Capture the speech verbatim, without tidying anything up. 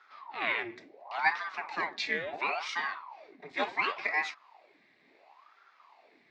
And can I come for part two very soon? Feel free, guys.